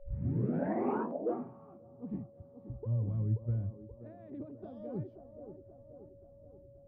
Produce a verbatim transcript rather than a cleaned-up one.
Oh, wow, he's back. Hey, what's up, guys?